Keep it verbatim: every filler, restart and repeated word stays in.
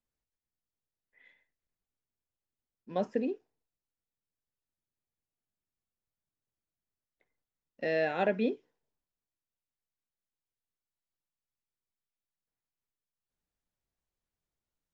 مصري. آه عربي.